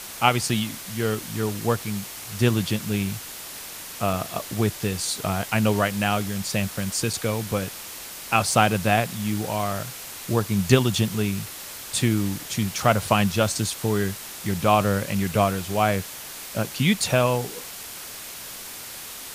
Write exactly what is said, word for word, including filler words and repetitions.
obviously you're you're working diligently uh, with this. Uh, I know right now you're in San Francisco, but outside of that, you are working diligently to to try to find justice for your, your daughter and your daughter's wife. Uh, can you tell